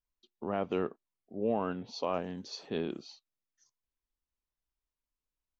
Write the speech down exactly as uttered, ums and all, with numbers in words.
Rather, Warne signs his.